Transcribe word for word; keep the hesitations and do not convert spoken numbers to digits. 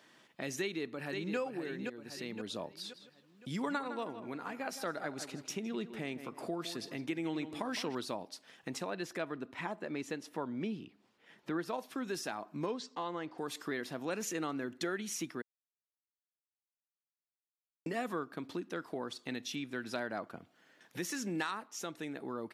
as they did, but had did, nowhere but had near the same no, results. You are not alone. When I got started, I was continually paying for courses and getting only partial results until I discovered the path that made sense for me. The results prove this out. Most online course creators have let us in on their dirty secret. Never complete their course and achieve their desired outcome. This is not something that we're okay